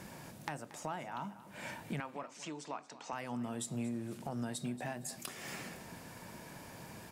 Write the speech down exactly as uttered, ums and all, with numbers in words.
as a player, you know, what it feels like to play on those new on those new pads?